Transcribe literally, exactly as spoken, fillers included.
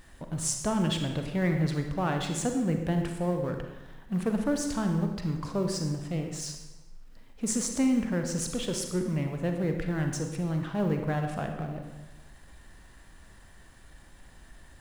astonishment of hearing his reply, she suddenly bent forward, and for the first time looked him close in the face. He sustained her suspicious scrutiny with every appearance of feeling highly gratified by it.